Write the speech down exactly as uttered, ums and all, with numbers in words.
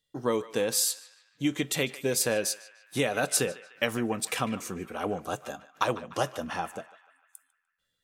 wrote this, you could take this as, yeah, that's it. Everyone's coming for me, but I won't let them. I won't let them have that.